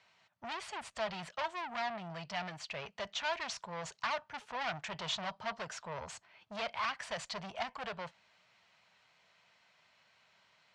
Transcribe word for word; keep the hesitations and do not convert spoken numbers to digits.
Recent studies overwhelmingly demonstrate that charter schools outperform traditional public schools, yet access to the equitable